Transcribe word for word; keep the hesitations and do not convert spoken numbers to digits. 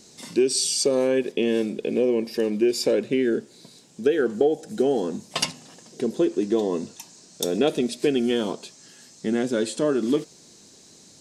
this side and another one from this side here, they are both gone, completely gone. Uh, nothing spinning out. And as I started looking,